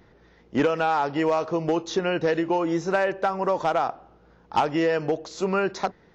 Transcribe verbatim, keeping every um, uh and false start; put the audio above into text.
일어나 아기와 그 모친을 데리고 이스라엘 땅으로 가라. 아기의 목숨을 찾